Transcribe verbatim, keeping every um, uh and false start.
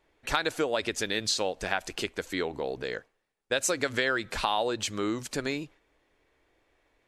kind of feel like it's an insult to have to kick the field goal there. That's like a very college move to me.